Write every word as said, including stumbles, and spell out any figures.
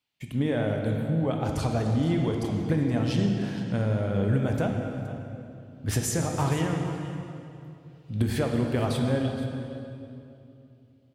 Tu te mets à, d'un coup à, à travailler ou à être en pleine énergie euh, le matin, mais ça ne sert à rien de faire de l'opérationnel